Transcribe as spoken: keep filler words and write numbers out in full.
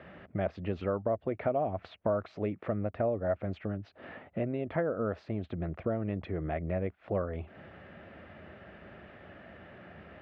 Messages are abruptly cut off, sparks leap from the telegraph instruments, and the entire Earth seems to have been thrown into a magnetic flurry.